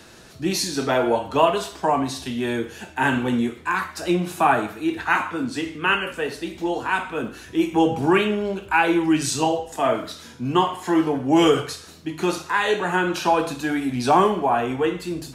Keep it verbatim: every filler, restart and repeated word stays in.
This is about what God has promised to you, and when you act in faith, it happens, it manifests, it will happen. It will bring a result, folks, not through the works. Because Abraham tried to do it his own way. He went into